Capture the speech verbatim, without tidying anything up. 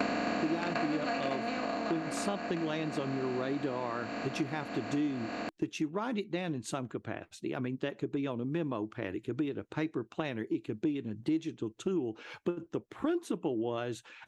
the idea of when something lands on your radar that you have to do, that you write it down in some capacity. I mean, that could be on a memo pad. It could be in a paper planner. It could be in a digital tool. But the principle was